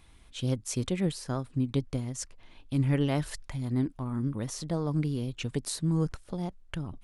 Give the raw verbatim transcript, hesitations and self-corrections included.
She had seated herself near the desk, and her left hand and arm rested along the edge of its smooth, flat top.